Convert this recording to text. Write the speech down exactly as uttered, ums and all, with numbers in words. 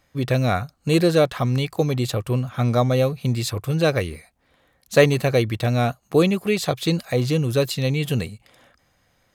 बिथाङा नै रोजा थाम नि कमेडि सावथुन हांगामायाव हिन्दी सावथुन जागायो, जायनि थाखाय बिथाङा बयनिख्रुइ साबसिन आइजो नुजाथिनायनि जुनै